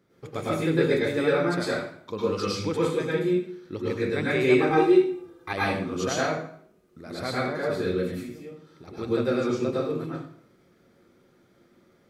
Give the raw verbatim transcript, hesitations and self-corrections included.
Los pacientes de Castilla-La Mancha, con los impuestos de allí, los que tendrán que ir a Madrid a engrosar las arcas del beneficio, la cuenta de resultados, no más.